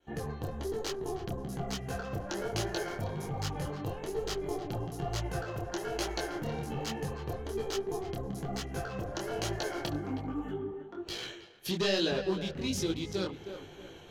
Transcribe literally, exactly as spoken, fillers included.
Fidèles auditrices et auditeurs